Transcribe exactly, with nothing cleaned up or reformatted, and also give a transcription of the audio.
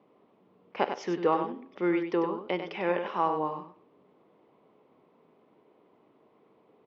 Katsudon, Burrito, and Carrot Halwa.